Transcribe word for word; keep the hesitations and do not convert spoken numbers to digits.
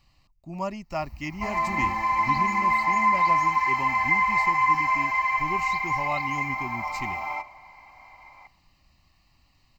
কুমারী তার কেরিয়ার জুড়ে বিভিন্ন ফিল্ম ম্যাগাজিন এবং বিউটি সোপগুলিতে প্রদর্শিত হওয়া নিয়মিত মুখ ছিলেন।